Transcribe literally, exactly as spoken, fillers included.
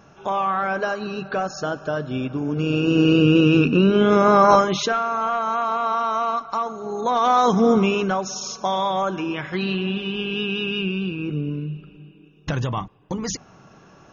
عليك ستجدني إن شاء الله من الصالحين। तर्जमा, उनमें से